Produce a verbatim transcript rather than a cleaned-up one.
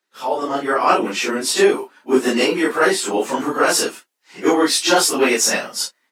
Call them on your auto insurance too with the Name Your Price tool from Progressive. It works just the way it sounds.